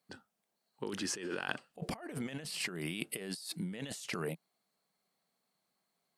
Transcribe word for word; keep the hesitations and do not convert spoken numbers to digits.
What would you say to that? Well, part of ministry is ministering.